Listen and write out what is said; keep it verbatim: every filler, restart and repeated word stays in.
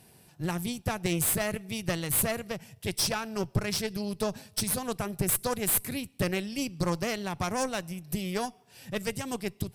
la vita dei servi, delle serve che ci hanno preceduto. Ci sono tante storie scritte nel libro della parola di Dio e vediamo che tutte